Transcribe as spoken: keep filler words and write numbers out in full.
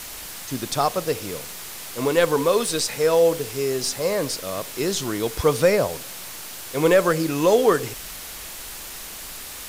to the top of the hill. And whenever Moses held his hands up, Israel prevailed. And whenever he lowered